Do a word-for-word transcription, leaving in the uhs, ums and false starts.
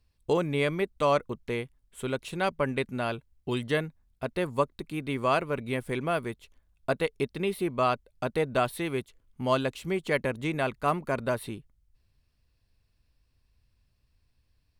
ਉਹ ਨਿਯਮਿਤ ਤੌਰ ਉੱਤੇ ਸੁਲਕਸ਼ਨਾ ਪੰਡਿਤ ਨਾਲ 'ਉਲਝਨ' ਅਤੇ 'ਵਕਤ ਕੀ ਦੀਵਾਰ' ਵਰਗੀਆਂ ਫਿਲਮਾਂ ਵਿੱਚ ਅਤੇ 'ਇਤਨੀ ਸੀ ਬਾਤ' ਅਤੇ 'ਦਾਸੀ' ਵਿੱਚ ਮੌਲਕਸ਼ਮੀ ਚੈਟਰਜੀ ਨਾਲ ਕੰਮ ਕਰਦਾ ਸੀ।